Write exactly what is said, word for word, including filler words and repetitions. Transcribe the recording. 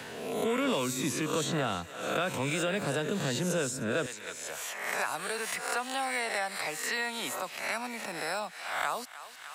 골을 넣을 수 있을 것이냐가 경기 전에 가장 큰 관심사였습니다. 아무래도 득점력에 대한 갈증이 있었기 때문일 텐데요. 라우스